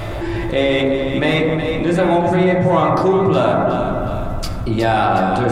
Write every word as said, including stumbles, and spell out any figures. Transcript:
Et, mais nous avons prié pour un couple il y a deux